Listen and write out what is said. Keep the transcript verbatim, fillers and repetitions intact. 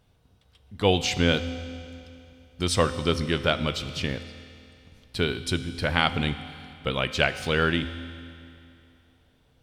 Goldschmidt, this article doesn't give that much of a chance to, to, to happening, but like Jack Flaherty,